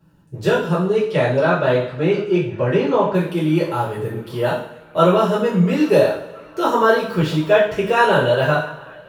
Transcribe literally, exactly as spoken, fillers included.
जब हमने कैनरा बैंक में एक बड़े नौकर के लिए आवेदन किया और वह हमें मिल गया तो हमारी खुशी का ठिकाना न रहा।